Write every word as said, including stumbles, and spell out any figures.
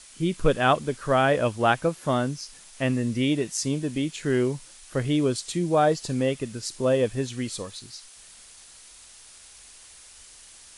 He put out the cry of lack of funds, and indeed it seemed to be true, for he was too wise to make a display of his resources.